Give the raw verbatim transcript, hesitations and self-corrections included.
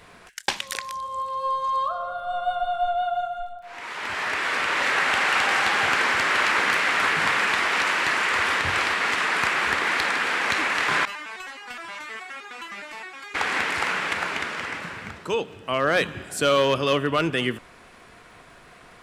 Cool. All right. So hello, everyone. Thank you.